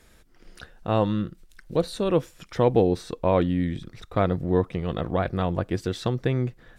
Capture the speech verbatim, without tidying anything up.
Um, what sort of troubles are you kind of working on at right now? Like, is there something